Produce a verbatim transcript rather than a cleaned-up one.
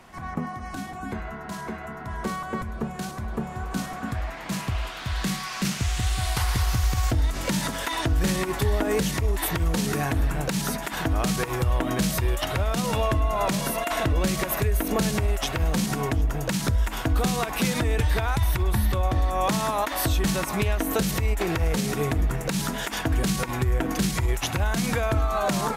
Išbūt niūrės, abejonės iš galvos, laikas kris man iš delnų, kol akimirka sustos. Šitas miestas tyliai rinks, krentam lietų iš dangaus,